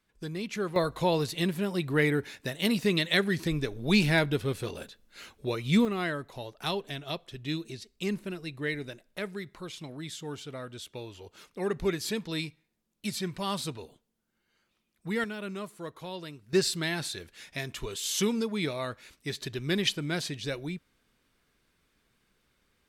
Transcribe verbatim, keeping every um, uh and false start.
The nature of our call is infinitely greater than anything and everything that we have to fulfill it. What you and I are called out and up to do is infinitely greater than every personal resource at our disposal. Or to put it simply, it's impossible. We are not enough for a calling this massive, and to assume that we are is to diminish the message that we